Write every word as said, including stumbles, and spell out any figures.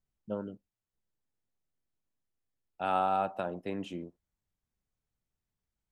Não, não. Ah, tá, entendi.